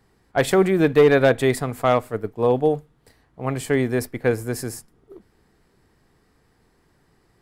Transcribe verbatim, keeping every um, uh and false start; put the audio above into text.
I showed you the data.json file for the global. I wanted to show you this because this is